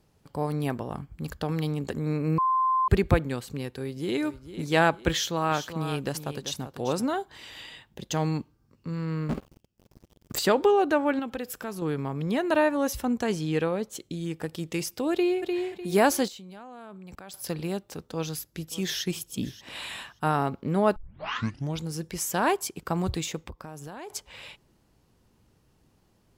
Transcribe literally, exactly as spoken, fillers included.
Такого не было. Никто мне не, не преподнес мне эту идею. Я пришла, пришла к ней к достаточно, ней достаточно поздно. Причем м- все было довольно предсказуемо. Мне нравилось фантазировать, и какие-то истории я сочиняла, мне кажется, лет тоже с пяти-шести. А, но можно записать и кому-то еще показать.